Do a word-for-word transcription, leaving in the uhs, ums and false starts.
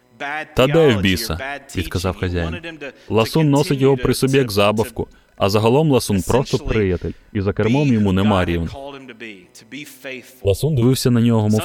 «Та де в біса», – підказав хазяїн. «Ласун носить його при собі як забавку, а загалом Ласун просто приятель, і за кермом йому нема рівних». Ласун дивився на нього, мов